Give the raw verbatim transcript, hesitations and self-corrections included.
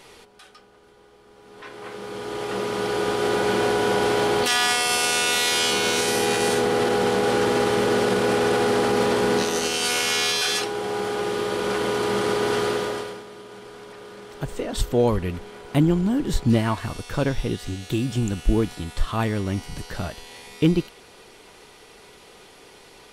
I fast forwarded, and you'll notice now how the cutter head is engaging the board the entire length of the cut, indicating